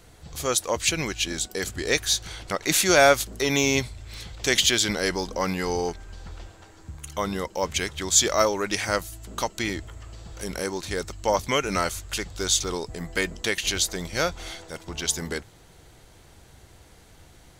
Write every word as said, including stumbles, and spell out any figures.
first option, which is F B X. Now if you have any textures enabled on your on your object, you'll see I already have copy enabled here at the path mode, and I've clicked this little embed textures thing here that will just embed